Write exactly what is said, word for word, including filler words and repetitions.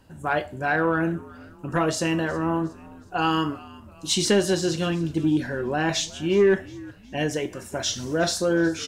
Viren. I'm probably saying that wrong. Um, she says this is going to be her last year as a professional wrestler.